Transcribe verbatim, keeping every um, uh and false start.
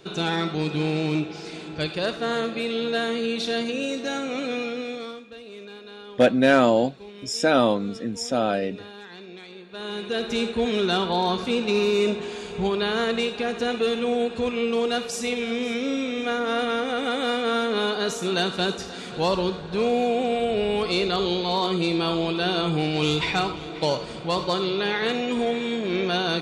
تعبدون فكفى بالله شهيدا بيننا. But now the sounds inside عبادتكم لغافلين هنالك تبلو كل نفس ما أسلفت وردوا إلى الله مولاهم الحق وضل عنهم ما